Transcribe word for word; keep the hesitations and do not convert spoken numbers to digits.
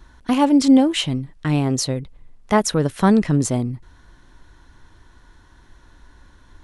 "I haven't a notion," I answered. "That's where the fun comes in."